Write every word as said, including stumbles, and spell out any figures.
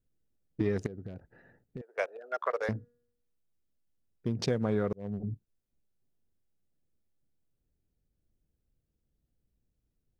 Sí, es Edgar. Edgar, ya me acordé. Pinche mayordomo.